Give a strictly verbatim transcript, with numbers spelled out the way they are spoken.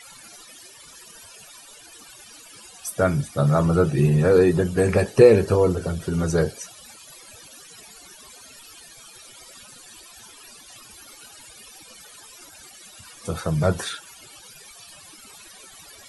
استنى استنى المزاد ايه؟ ده, ده, ده التالت هو اللي كان في المزاد. منتخب بدر.